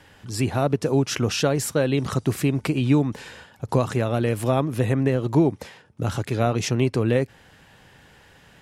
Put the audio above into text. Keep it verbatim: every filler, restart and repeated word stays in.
זיהה בטעות שלושה ישראלים חטופים כאיום. הכוח ירה לעברם והם נהרגו. מהחקירה הראשונית עולה